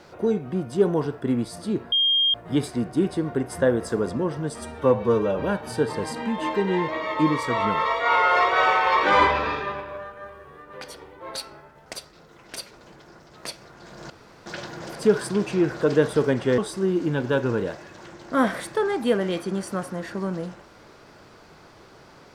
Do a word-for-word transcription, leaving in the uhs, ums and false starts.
К какой беде может привести, если детям представится возможность побаловаться со спичками или с огнем? В тех случаях, когда все кончается, взрослые иногда говорят: «Ах, что наделали эти несносные шалуны?